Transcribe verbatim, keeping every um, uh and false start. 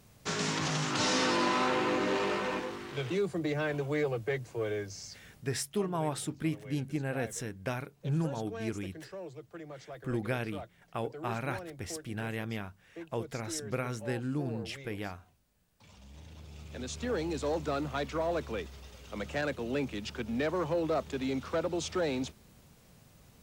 The view from behind the wheel of Bigfoot is... Destul m-au asuprit din tinerețe, dar nu m-au biruit. Plugarii au arat pe spinarea mea, au tras brazde lungi pe ea. And the steering is all done hydraulically. A mechanical linkage could never hold up to the incredible strains